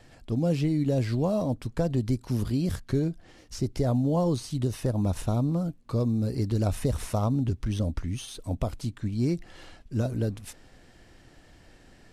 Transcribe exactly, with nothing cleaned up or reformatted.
Donc moi j'ai eu la joie en tout cas de découvrir que c'était à moi aussi de faire ma femme comme et de la faire femme de plus en plus, en particulier la, la